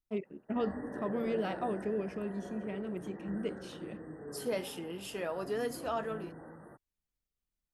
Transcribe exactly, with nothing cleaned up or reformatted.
然后好不容易来澳洲，我说离新西兰那么近，肯定得去。确实是，我觉得去澳洲旅